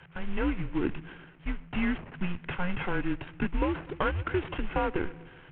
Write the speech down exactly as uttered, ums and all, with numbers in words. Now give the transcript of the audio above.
I know you would, you dear, sweet, kind-hearted, but most un-Christian father.